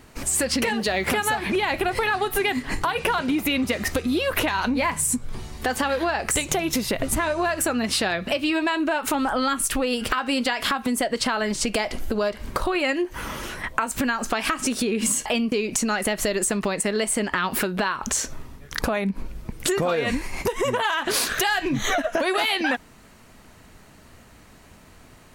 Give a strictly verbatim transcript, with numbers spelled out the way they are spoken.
Such an can, in-joke. Can I, yeah, can I point out once again, I can't use the in-jokes, but you can. Yes. That's how it works. Dictatorship. That's how it works on this show. If you remember from last week, Abby and Jack have been set the challenge to get the word Koyan, as pronounced by Hattie Hughes, into tonight's episode at some point, so listen out for that. Koyan. Koyan. Done. We win.